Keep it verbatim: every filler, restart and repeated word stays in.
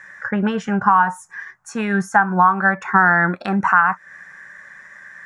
cremation costs to some longer term impact.